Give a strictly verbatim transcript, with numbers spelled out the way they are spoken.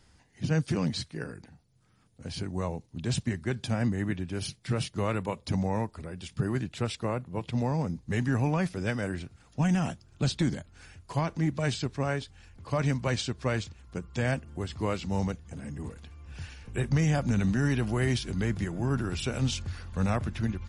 He said, I'm feeling scared. I said, well, would this be a good time maybe to just trust God about tomorrow? Could I just pray with you, trust God about tomorrow and maybe your whole life for that matter? He said, why not? Let's do that. Caught me by surprise, caught him by surprise, but that was God's moment, and I knew it. It may happen in a myriad of ways. It may be a word or a sentence or an opportunity to